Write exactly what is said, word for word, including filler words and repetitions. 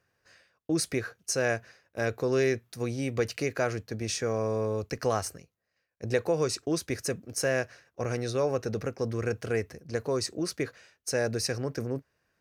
Успіх – це е, коли твої батьки кажуть тобі, що ти класний. Для когось успіх це, – це організовувати, до прикладу, ретрити. Для когось успіх – це досягнути внутрішнього